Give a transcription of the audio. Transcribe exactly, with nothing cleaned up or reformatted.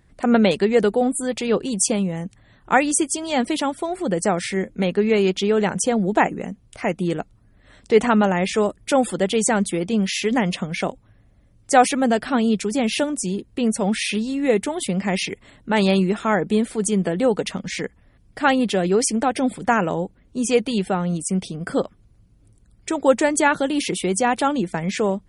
他们每个月的工资只有一千元，而一些经验非常丰富的教师每个月也只有两千五百元，太低了。对他们来说，政府的这项决定实难承受。教师们的抗议逐渐升级，并从十一月中旬开始蔓延于哈尔滨附近的六个城市。抗议者游行到政府大楼，一些地方已经停课。中国专家和历史学家张立凡说，